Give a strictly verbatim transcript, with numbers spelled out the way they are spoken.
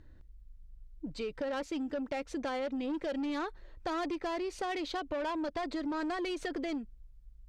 जेकर अस income tax दायर नेईं करने आं तां अधिकारी साढ़े शा बड़ा मता जुर्माना लेई सकदे न।